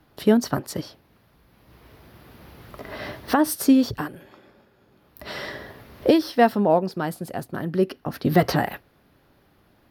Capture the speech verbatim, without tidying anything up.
vierundzwanzig. Was ziehe ich an? Ich werfe morgens meistens erstmal einen Blick auf die Wetter-App.